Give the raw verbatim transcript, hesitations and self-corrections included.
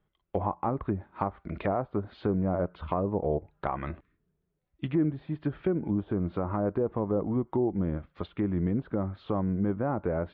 og har aldrig haft en kæreste, selvom jeg er tredive år gammel. Igennem de sidste fem udsendelser har jeg derfor været ude at gå med forskellige mennesker, som med hver deres